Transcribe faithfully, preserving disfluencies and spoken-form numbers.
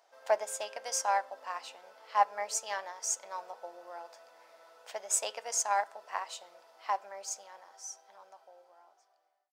For the sake of his sorrowful passion, have mercy on us and on the whole world. For the sake of his sorrowful passion, have mercy on us.